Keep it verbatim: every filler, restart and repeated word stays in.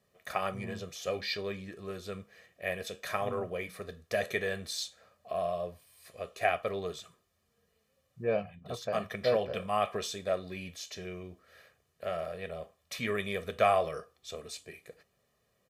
communism, mm. socialism, and it's a counterweight mm. for the decadence of uh, capitalism. Yeah, and this okay. uncontrolled okay. democracy that leads to, uh, you know, tyranny of the dollar, so to speak.